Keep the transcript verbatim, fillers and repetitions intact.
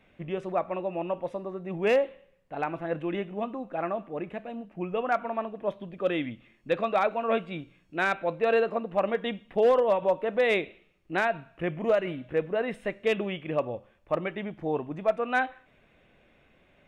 Video सब आपण मन पसंद जदि हुए ताले आम सागर जोड़ी रुहतु कारण परीक्षा मुझे फुल दम आपण मानक प्रस्तुति करेबी। देखो आउ कौन रही ना पद्य देखो फॉर्मेटिव फोर हम केबे ना फेब्रुआरी फेब्रुआरी सेकेंड वीक हम फॉर्मेटिव फोर बुझीपार ना।